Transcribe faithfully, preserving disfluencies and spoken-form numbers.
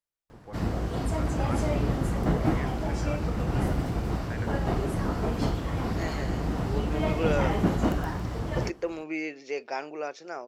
প্রত্যেকটা মুভির যে গানগুলো আছে না